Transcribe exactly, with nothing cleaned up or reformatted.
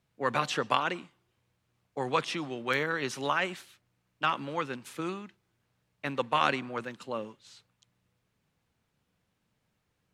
or about your body or what you will wear? Is life not more than food and the body more than clothes?